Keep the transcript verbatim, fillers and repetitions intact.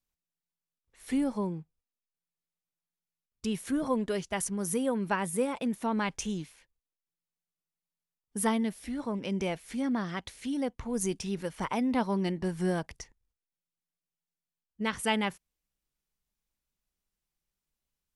Führung. Die Führung durch das Museum war sehr informativ. Seine Führung in der Firma hat viele positive Veränderungen bewirkt. Nach seiner